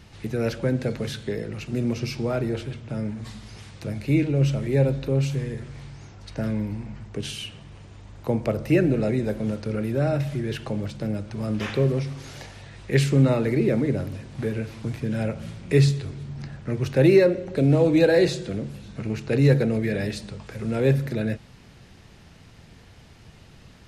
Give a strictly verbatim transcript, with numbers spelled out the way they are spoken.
y te das cuenta pues que los mismos usuarios están tranquilos, abiertos, eh, están pues compartiendo la vida con naturalidad y ves cómo están actuando todos. Es una alegría muy grande ver funcionar esto. Nos gustaría que no hubiera esto, ¿no? Nos gustaría que no hubiera esto, pero una vez que la